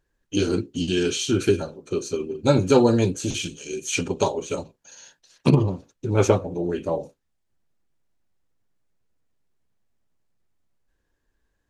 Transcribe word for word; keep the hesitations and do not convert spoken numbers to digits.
也很也是非常有特色的。那你在外面即使也吃不到像有没有相同的味道？